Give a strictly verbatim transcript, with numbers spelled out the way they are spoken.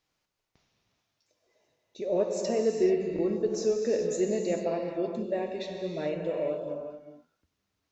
Die Ortsteile bilden Wohnbezirke im Sinne der baden-württembergischen Gemeindeordnung.